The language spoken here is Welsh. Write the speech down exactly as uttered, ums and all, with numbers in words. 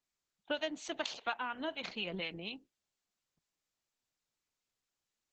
Roedd e'n sefyllfa anodd i chi eleni.